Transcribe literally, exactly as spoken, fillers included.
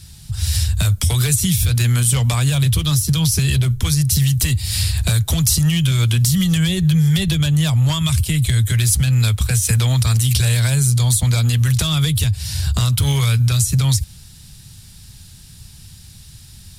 progressif des mesures barrières. Les taux d'incidence et de positivité continuent de, de diminuer, mais de manière moins marquée que, que les semaines précédentes, indique l'A R S dans son dernier bulletin, avec un taux d'incidence